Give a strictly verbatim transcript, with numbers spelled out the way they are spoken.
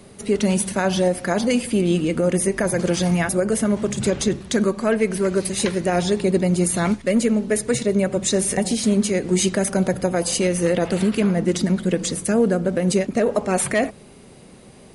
bezpieczeństwa, że w każdej chwili jego ryzyka zagrożenia, złego samopoczucia czy czegokolwiek złego, co się wydarzy, kiedy będzie sam, będzie mógł bezpośrednio poprzez naciśnięcie guzika skontaktować się z ratownikiem medycznym, który przez całą dobę będzie tę opaskę